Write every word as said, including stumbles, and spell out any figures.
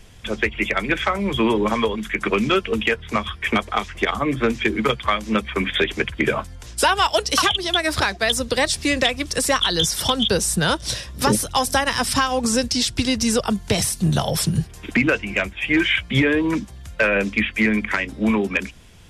tatsächlich angefangen. So haben wir uns gegründet und jetzt nach knapp acht Jahren sind wir über dreihundertfünfzig Mitglieder. Sag mal, und ich habe mich immer gefragt, bei so Brettspielen, da gibt es ja alles, von bis, ne? Was aus deiner Erfahrung sind die Spiele, die so am besten laufen? Spieler, die ganz viel spielen, äh, die spielen kein Uno, Mensch.